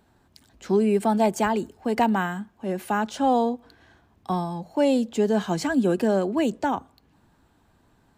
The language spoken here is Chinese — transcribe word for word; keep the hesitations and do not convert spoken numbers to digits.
厨余放在家里会干嘛？会发臭，呃，会觉得好像有一个味道。